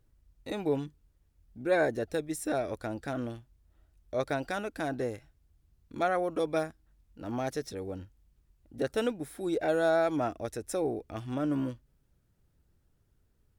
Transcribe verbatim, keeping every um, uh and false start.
Mbom, bere a gyata bisaa ɔkankan no, ɔkankan no kaa dɛ, “Mara wo dɔba na makyekyere wo no.” Gyata no bo fuwii ara ma ɔtetew ahoma no mu.